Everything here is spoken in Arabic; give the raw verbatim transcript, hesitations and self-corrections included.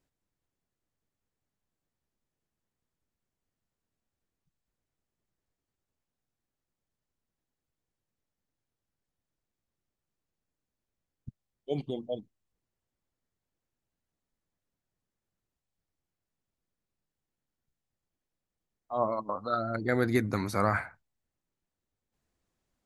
ممكن برضه. اه، آه، ده جامد جدا بصراحة.